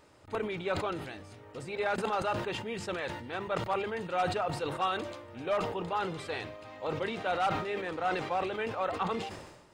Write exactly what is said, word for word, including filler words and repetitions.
पर media conference वजीर आजम आजाद कश्मीर समेत मेंबर पार्लियामेंट राजा अफजल खान, लॉर्ड कुर्बान हुसैन और बड़ी तादाद में मेंबरान पार्लियामेंट और अहम